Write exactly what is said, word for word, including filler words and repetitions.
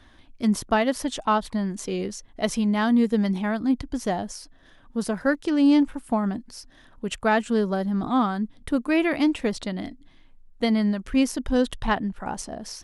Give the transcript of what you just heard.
in spite of such obstinacies as he now knew them inherently to possess, was a Herculean performance, which gradually led him on to a greater interest in it than in the presupposed patent process.